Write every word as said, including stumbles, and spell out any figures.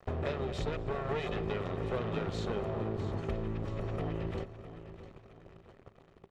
having separated them from their sins.